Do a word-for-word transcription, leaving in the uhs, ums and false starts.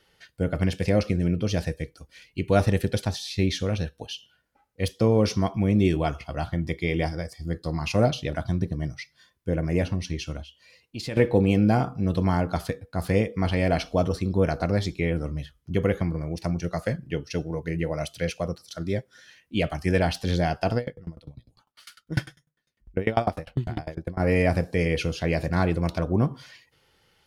pero café especial a los quince minutos ya hace efecto. Y puede hacer efecto hasta seis horas después. Esto es muy individual. Habrá gente que le hace efecto más horas y habrá gente que menos. Pero la media son seis horas. Y se recomienda no tomar café, café más allá de las cuatro o cinco de la tarde si quieres dormir. Yo, por ejemplo, me gusta mucho el café. Yo seguro que llego a las tres, cuatro tazas al día. Y a partir de las tres de la tarde no me tomo ninguna. Lo he llegado a hacer. O sea, el tema de hacerte eso, salir a cenar y tomarte alguno,